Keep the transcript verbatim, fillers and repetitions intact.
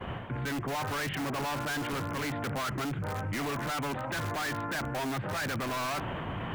In cooperation with the Los Angeles Police Department, you will travel step by step on the side of the law